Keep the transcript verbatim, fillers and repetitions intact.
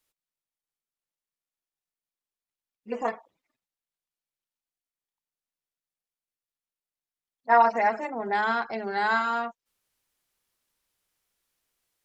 Exacto. La vacías en una, en una,